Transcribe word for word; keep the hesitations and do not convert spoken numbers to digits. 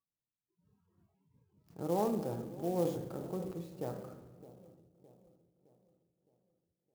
рондо, боже, какой пустяк.